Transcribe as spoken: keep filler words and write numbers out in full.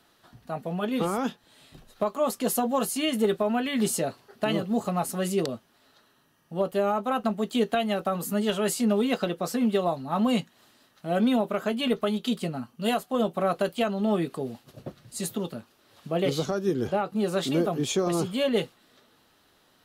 Там помолились. А? В Покровский собор съездили, помолились. Таня ну. Дмуха нас возила. Вот, и на обратном пути Таня там с Надеждой Васильевной уехали по своим делам. А мы мимо проходили по Никитина. Но я вспомнил про Татьяну Новикову, сестру-то, болящую. Заходили? Да, к ней зашли, да, там посидели. Она...